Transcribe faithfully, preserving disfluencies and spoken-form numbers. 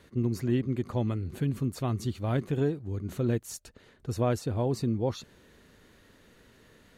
ums Leben gekommen. fünfundzwanzig weitere wurden verletzt. Das Weiße Haus in Washington